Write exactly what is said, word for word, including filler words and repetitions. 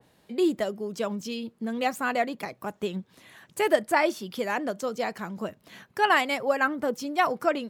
立德牛酱汁两粒三粒，你家决定。这就早时起来，咱就做这工课。过来呢，有的人就真正有可能